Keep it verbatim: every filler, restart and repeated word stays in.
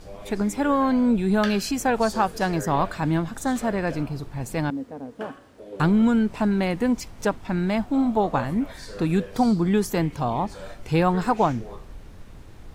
최근 새로운 유형의 시설과 사업장에서 감염 확산 사례가 지금 계속 발생함에 따라서 방문 판매 등 직접 판매, 홍보관, 또 유통 물류센터, 대형 학원,